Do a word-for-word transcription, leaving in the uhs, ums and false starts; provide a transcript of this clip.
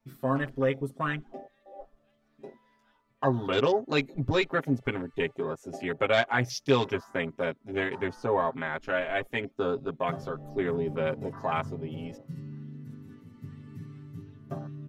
fun if Blake was playing? A little. Like, Blake Griffin's been ridiculous this year, but I, I still just think that they're they're so outmatched. I, I think the, the Bucks are clearly the, the class of the East.